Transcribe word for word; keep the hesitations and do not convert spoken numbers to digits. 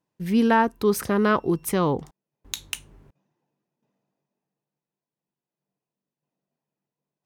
Villa Toscana Hotel.